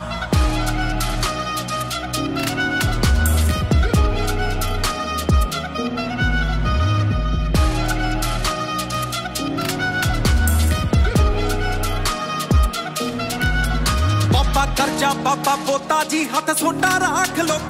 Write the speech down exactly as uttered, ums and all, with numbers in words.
कर्जा बाबा पोता जी हाथ सोटा राख लो,